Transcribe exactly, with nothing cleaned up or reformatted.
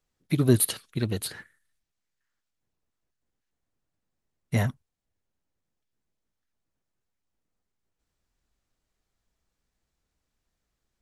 Wie du willst, wie du willst. Ja.